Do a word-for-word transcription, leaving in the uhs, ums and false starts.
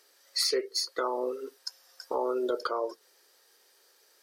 Sits down on the couch.